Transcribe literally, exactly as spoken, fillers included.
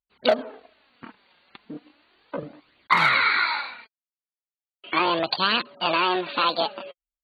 I am a cat, and I am a faggot.